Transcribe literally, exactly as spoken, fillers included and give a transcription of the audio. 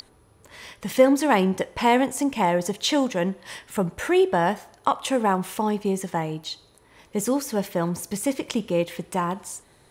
The films are aimed at parents and carers of children from pre-birth up to around five years of age. There's also a film specifically geared for dads